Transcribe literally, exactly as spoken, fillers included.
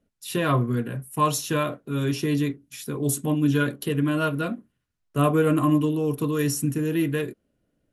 şey abi böyle Farsça, e, şeyce işte Osmanlıca kelimelerden daha böyle hani Anadolu Orta Doğu esintileriyle